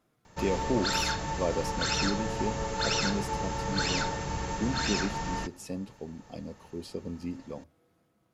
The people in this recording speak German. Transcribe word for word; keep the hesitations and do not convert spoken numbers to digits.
Der Hof war das natürliche, administrative und gerichtliche Zentrum einer größeren Siedlung.